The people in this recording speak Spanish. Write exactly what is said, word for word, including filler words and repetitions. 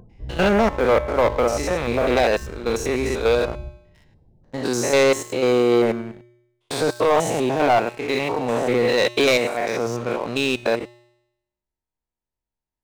No, no, pero, pero, pero sí son iguales, los he visto. Entonces, eh, esos todas en islas que tienen como de piedra, que son súper bonitas.